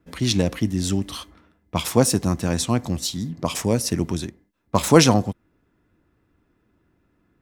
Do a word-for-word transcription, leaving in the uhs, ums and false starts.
appris, je l'ai appris des autres. Parfois, c'est intéressant et concis. Parfois, c'est l'opposé. Parfois, j'ai rencontré